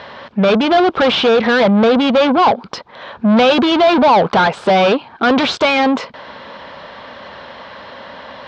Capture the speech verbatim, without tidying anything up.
Maybe they'll appreciate her, and maybe they won't. Maybe they won't, I say. Understand?